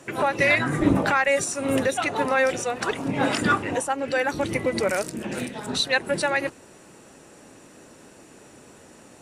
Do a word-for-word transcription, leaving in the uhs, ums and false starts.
Poate care sunt deschid pe noi orizonturi. Sunt anul doi la horticultură și mi-ar plăcea mai departe